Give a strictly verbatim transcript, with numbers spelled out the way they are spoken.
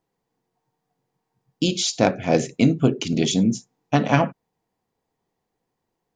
Each step has input conditions and output.